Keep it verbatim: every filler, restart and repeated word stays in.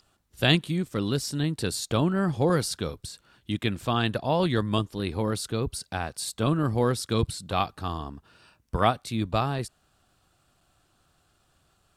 Thank you for listening to Stoner Horoscopes. You can find all your monthly horoscopes at stoner horoscopes dot com. Brought to you by